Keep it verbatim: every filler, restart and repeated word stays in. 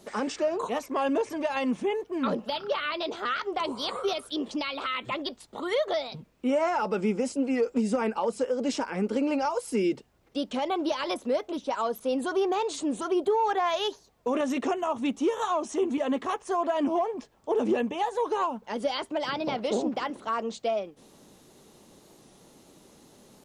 anstellen? Erstmal müssen wir einen finden. Und wenn wir einen haben, dann geben wir es ihm knallhart. Dann gibt's Prügel. Ja, yeah, aber wie wissen wir, wie so ein außerirdischer Eindringling aussieht? Die können wie alles Mögliche aussehen, so wie Menschen, so wie du oder ich. Oder sie können auch wie Tiere aussehen, wie eine Katze oder ein Hund. Oder wie ein Bär sogar. Also erstmal einen erwischen, dann Fragen stellen.